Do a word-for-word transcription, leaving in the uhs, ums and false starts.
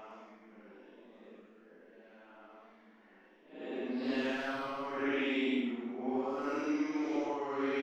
Now, read one more